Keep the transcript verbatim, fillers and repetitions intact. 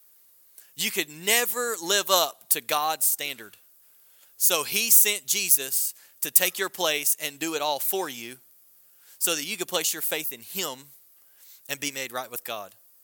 You could never live up to God's standard. So he sent Jesus to take your place and do it all for you so that you could place your faith in him and be made right with God.